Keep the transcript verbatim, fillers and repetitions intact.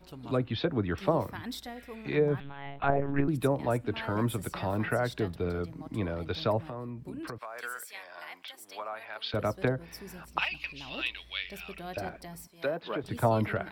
like you said with your phone. If I really don't like the terms of the contract of the, you know, the cell phone provider and what I have set up there, I can find a way out of that. That's just a contract.